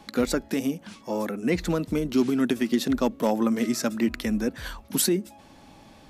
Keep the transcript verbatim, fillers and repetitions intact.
कर सकते हैं और नेक्स्ट मंथ में जो भी नोटिफिकेशन का प्रॉब्लम है इस अपडेट के अंदर उसे